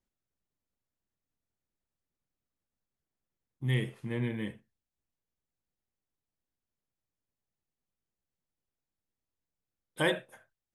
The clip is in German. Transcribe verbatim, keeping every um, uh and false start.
Nee, nee, nee, nee. Nein.